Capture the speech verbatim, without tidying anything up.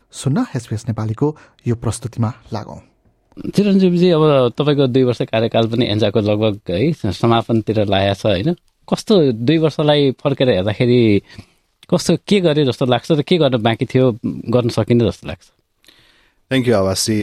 सुन्न एसबीएस नेपालीको यो प्रस्तुतिमा लागौं। चिरञ्जीवजी, अब तपाईँको दुई वर्ष कार्यकाल पनि एन्जाको लगभग है समापनतिर लागेको छ होइन? कस्तो दुई वर्षलाई फर्केर हेर्दाखेरि कस्तो के गरे जस्तो लाग्छ र के गर्न बाँकी थियो गर्न सकिने जस्तो लाग्छ? Thank you Abbasi.